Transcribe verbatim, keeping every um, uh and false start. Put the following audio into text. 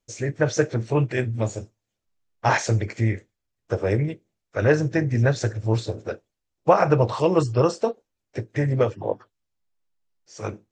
بس لقيت نفسك في الفرونت اند مثلا احسن بكتير. انت فاهمني؟ فلازم تدي لنفسك الفرصه في ده. بعد ما تخلص دراستك تبتدي بقى في الواقع.